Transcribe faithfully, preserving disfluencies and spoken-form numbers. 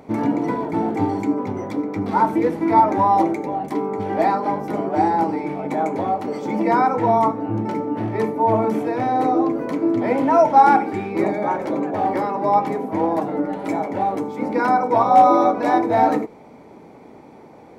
My sister gotta walk that lonesome valley. She's gotta walk it for herself. Ain't nobody here gonna walk it for her. She's gotta walk that valley.